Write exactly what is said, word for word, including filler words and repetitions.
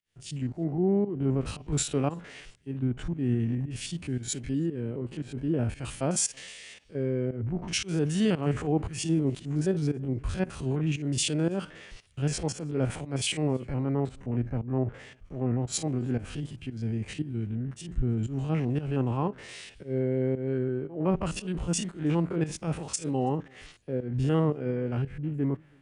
du Congo, de votre apostolat et de tous les, les défis que ce pays, euh, auxquels ce pays a à faire face. Euh, beaucoup de choses à dire, hein, il faut repréciser donc, qui vous êtes. Vous êtes donc prêtre, religieux missionnaire, responsable de la formation euh, permanente pour les Pères Blancs pour l'ensemble de l'Afrique, et puis vous avez écrit de, de multiples ouvrages, on y reviendra. Euh, on va partir du principe que les gens ne connaissent pas forcément hein, euh, bien euh, la République démocratique